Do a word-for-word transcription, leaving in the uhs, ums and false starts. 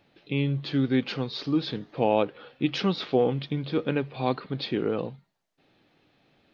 into the translucent part, it transformed into an opaque material.